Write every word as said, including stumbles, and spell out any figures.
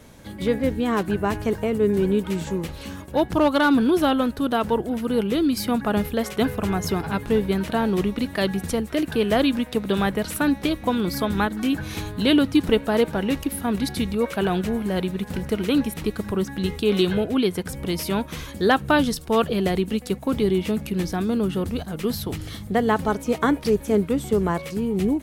Je vais bien, Habiba. Quel est le menu du jour? Au programme, nous allons tout d'abord ouvrir l'émission par un flash d'information. Après viendra nos rubriques habituelles telles que la rubrique hebdomadaire santé, comme nous sommes mardi, les lotis préparés par l'équipe femme du studio Kalangu, la rubrique culture linguistique pour expliquer les mots ou les expressions, la page sport et la rubrique éco des régions qui nous amène aujourd'hui à Dosso. Dans la partie entretien de ce mardi, nous